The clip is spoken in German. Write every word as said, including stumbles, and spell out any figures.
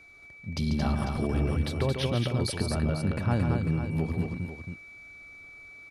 Die nach Polen und Deutschland ausgewanderten Kalmucken wurden